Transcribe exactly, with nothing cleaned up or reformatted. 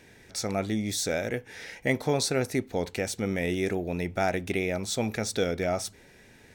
Analyser, en konservativ podcast med mig, Ronny Berggren, som kan stödjas